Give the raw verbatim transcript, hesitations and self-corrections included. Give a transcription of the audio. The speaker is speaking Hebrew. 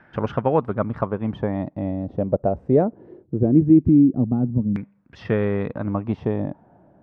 שלוש חברות וגם מחברים ש, שהם בתעשייה, ואני זיהיתי ארבעה דברים שאני מרגיש